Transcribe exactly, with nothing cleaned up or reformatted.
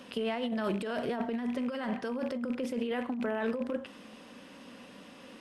que ay no, yo apenas tengo el antojo, tengo que salir a comprar algo porque